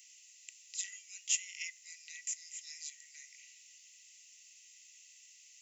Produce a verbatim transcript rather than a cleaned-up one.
zero one three eight one nine four five zero nine.